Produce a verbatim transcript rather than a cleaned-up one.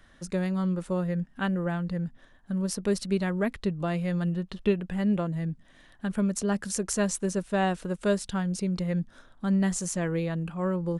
was going on before him and around him, and was supposed to be directed by him and to depend on him, and from its lack of success this affair for the first time seemed to him unnecessary and horrible.